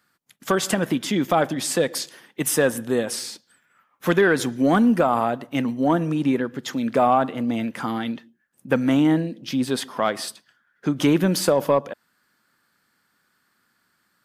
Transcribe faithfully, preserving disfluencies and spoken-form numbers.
First Timothy two, five through six, it says this, "For there is one God and one mediator between God and mankind, the man Jesus Christ, who gave himself up